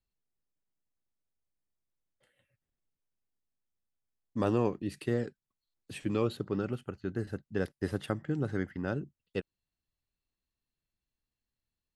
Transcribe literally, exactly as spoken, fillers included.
Mano, y es que si uno se pone a ver los partidos de esa, de la- de esa Champions, la semifinal,